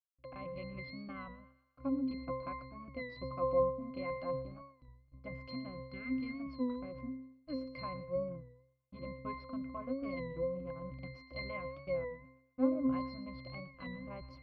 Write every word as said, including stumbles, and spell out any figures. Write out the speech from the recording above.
Eigentlichen Namen kommen die Verpackung der Zuckerbomben gern daher. Dass Kinder da gerne zugreifen, ist kein Wunder. Die Impulskontrolle will in jungen Jahren erst erlernt werden. Warum also nicht ein Anreiz